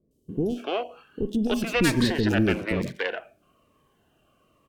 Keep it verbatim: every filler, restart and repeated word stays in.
Πω ότι δεν αξίζει να επενδύω εκεί πέρα.